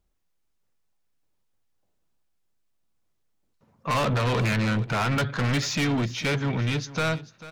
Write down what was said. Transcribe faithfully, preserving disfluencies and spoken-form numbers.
اه ده هو يعني انت عندك ميسي وتشافي وانيستا